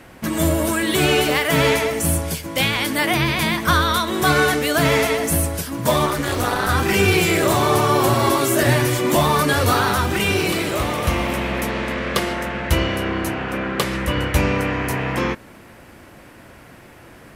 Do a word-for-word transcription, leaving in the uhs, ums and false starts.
Mulieres, tenere amabiles, bona labriose, bona labrio.